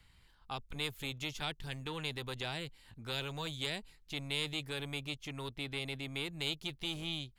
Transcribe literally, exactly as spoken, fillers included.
अपने फ्रिज्जै शा ठंडे होने दे बजाए गर्म होइयै चेन्नई दी गर्मी गी चनौती देने दी मेद नेईं कीती ही।